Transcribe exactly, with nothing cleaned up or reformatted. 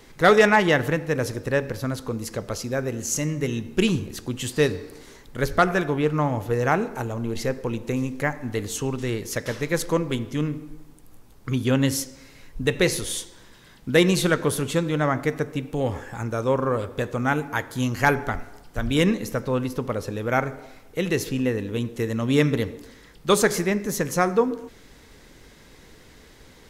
Claudia Anaya, al frente de la Secretaría de Personas con Discapacidad del C E N del P R I. Escuche usted. Respalda el gobierno federal a la Universidad Politécnica del Sur de Zacatecas con veintiún millones de pesos. Da inicio a la construcción de una banqueta tipo andador peatonal aquí en Jalpa. También está todo listo para celebrar el desfile del veinte de noviembre. Dos accidentes, el saldo.